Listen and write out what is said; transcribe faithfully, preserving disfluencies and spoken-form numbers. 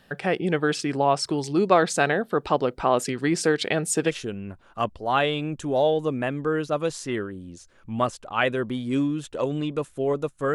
Marquette University Law School's Lubar Center for Public Policy Research and Civic Action, applying to all the members of a series, must either be used only before the first